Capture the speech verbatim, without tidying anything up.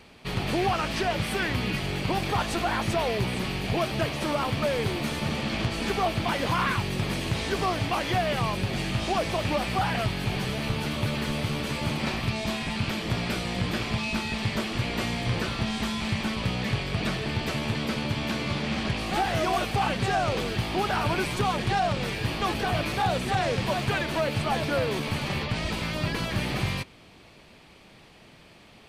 What I can't see, a bunch of assholes when they surround me. You broke my heart, you burned my air. I thought you were fair. Hey, you wanna fight too? When I'm gonna strike you. No kind of mercy, but dirty breaks like you.